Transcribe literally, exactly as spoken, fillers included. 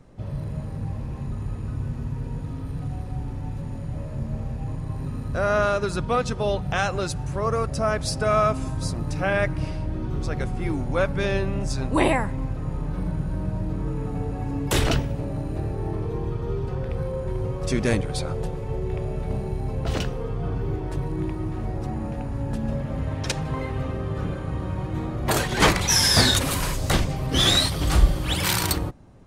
Uh, there's a bunch of old Atlas prototype stuff, some tech, looks like a few weapons, and... Where? Too dangerous, huh?